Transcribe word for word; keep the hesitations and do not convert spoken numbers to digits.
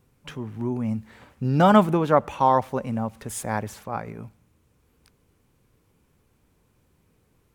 to ruin. None of those are powerful enough to satisfy you.